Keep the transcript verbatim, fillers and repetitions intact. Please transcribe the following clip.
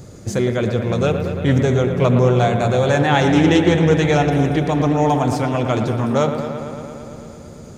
കളിച്ചിട്ടുള്ളത് വിവിധ ക്ലബ്ബുകളിലായിട്ട്. അതേപോലെ തന്നെ ഐ ലീഗിലേക്ക് വരുമ്പോഴത്തേക്ക് ഏതാണ്ട് നൂറ്റി പന്ത്രണ്ടോളം മത്സരങ്ങൾ കളിച്ചിട്ടുണ്ട്.